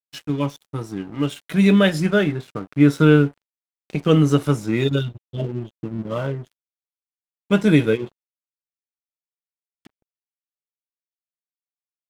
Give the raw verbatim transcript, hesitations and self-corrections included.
que eu gosto de fazer, mas queria mais ideias, pá, queria saber o que é que tu andas a fazer, hobbies e tudo mais, para ter ideias.